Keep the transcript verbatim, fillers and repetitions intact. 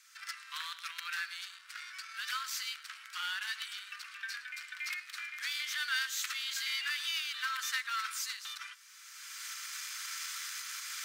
entre mon ami, de danser au paradis. Puis je me suis éveillé l'an cinquante-six.